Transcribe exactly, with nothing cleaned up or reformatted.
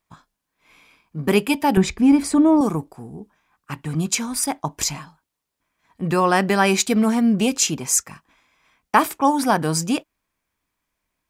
Brigita do škvíry vsunul ruku a do něčeho se opřel. Dole byla ještě mnohem větší deska. Ta vklouzla do zdi